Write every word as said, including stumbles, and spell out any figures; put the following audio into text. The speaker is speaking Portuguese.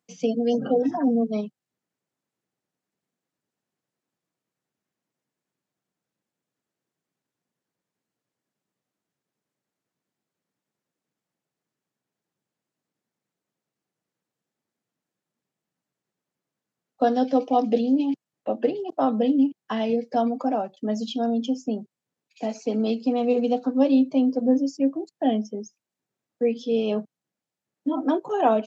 Se inventou o mundo, né? Quando eu tô pobrinha, pobrinha, pobrinha, aí eu tomo corote. Mas ultimamente, assim, tá sendo meio que minha bebida favorita em todas as circunstâncias. Porque eu. Não, não corote,